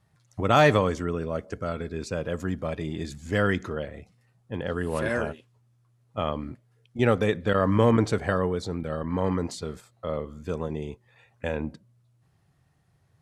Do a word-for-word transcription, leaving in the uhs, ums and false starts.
What I've always really liked about it is that everybody is very gray, and everyone, very. Has, um, you know, they, there are moments of heroism, there are moments of, of villainy, and